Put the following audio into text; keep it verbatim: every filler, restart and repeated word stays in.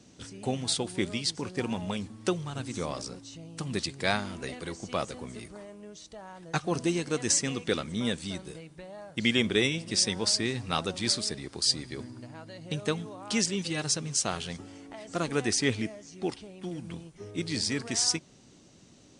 Como sou feliz por ter uma mãe tão maravilhosa, tão dedicada e preocupada comigo. Acordei agradecendo pela minha vida e me lembrei que sem você nada disso seria possível. Então, quis lhe enviar essa mensagem para agradecer-lhe por tudo e dizer que sempre